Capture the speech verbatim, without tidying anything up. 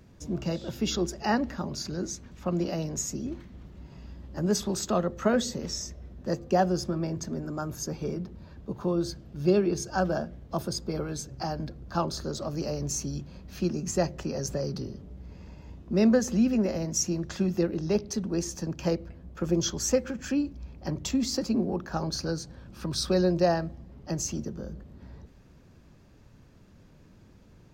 Western Cape officials and councillors from the A N C, and this will start a process that gathers momentum in the months ahead, because various other office bearers and councillors of the A N C feel exactly as they do. Members leaving the A N C include their elected Western Cape Provincial Secretary and two sitting ward councillors from Swellendam and Cederberg.